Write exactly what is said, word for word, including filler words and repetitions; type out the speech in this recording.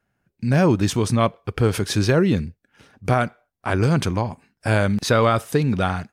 No, this was not a perfect cesarean, but I learned a lot. Um, so I think that